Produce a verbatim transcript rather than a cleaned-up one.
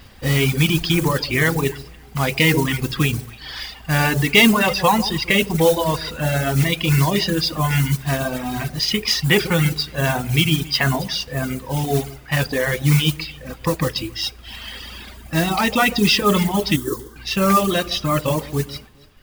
a MIDI keyboard here with my cable in between. Uh, the Game Boy Advance is capable of uh, making noises on uh, six different uh, MIDI channels, and all have their unique uh, properties. Uh, I'd like to show them all to you. So let's start off with